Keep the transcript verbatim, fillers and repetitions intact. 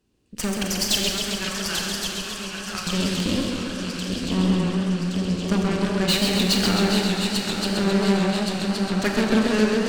Całkiem strzeliła dobra, dobra, śmierć, tak naprawdę